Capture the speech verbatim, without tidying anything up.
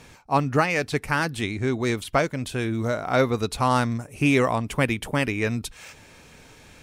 Andrea Tokaji, who we have spoken to uh, over the time here on twenty twenty, and